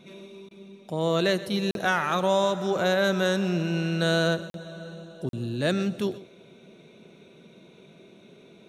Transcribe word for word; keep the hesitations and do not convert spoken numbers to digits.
قالت الأعراب آمنا قل لم تؤمنوا